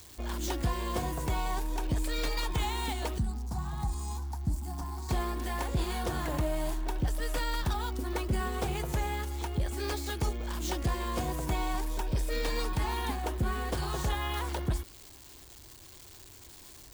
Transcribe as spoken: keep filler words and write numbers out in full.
Обжигает снег, если нагреют Жажда и море, если за окнами горит свет. Если наши губы обжигает снег, если не нагреют по душе.